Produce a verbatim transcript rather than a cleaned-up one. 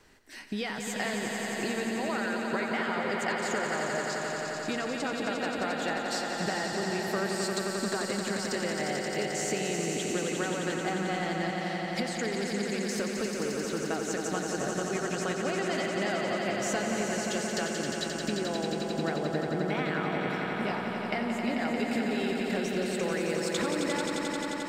Yes, and even more right now, it's extra relevant. You know, we talked about that project that when we first got interested in it, it seemed really relevant, and then history was moving so quickly. This was about six months ago, that we were just like, wait a minute, no, okay, suddenly this just doesn't feel relevant now. Yeah, and, you know, it can be because the story is toned down